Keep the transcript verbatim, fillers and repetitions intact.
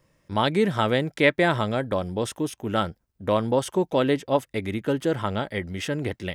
मागीर हांवेन केप्यां हांगा डॉन बॉस्को स्कुलांत, don Bosco college of agriculture हांगा एडमिशन घेतलें